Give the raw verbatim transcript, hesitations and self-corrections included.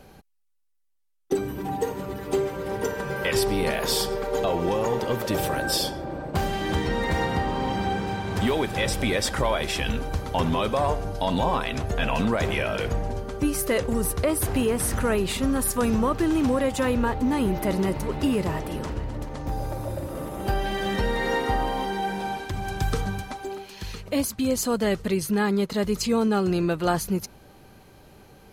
S B S, a world of difference. You're with S B S Croatian, on mobile, online and on radio. Vi ste uz S B S Croatian na svojim mobilnim uređajima, na internetu i radiju. S B S odaje priznanje tradicionalnim vlasnicima